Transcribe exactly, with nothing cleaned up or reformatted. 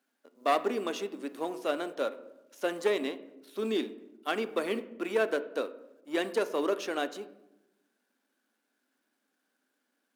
बाबरी मशीद विध्वंसानंतर संजयने सुनील आणि बहीण प्रिया दत्त यांच्या संरक्षणाची